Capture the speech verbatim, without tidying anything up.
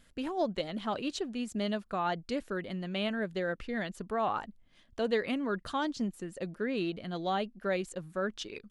Behold, then, how each of these men of God differed in the manner of their appearance abroad, though their inward consciences agreed in a like grace of virtue.